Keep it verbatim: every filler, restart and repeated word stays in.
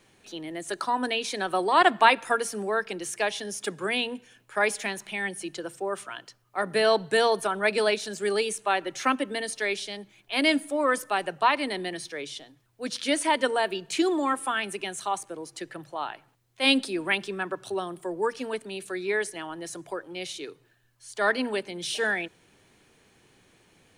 And it's a culmination of a lot of bipartisan work and discussions to bring price transparency to the forefront. Our bill builds on regulations released by the Trump administration and enforced by the Biden administration, which just had to levy two more fines against hospitals to comply. Thank you, Ranking Member Pallone, for working with me for years now on this important issue, starting with ensuring